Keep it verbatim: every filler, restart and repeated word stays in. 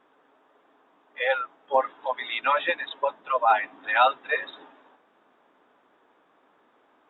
El porfobilinogen es pot trobar, entre altres,